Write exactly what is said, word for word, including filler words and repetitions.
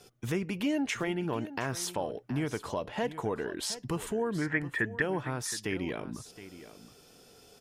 They began training on asphalt near the club headquarters before moving to Doha Stadium.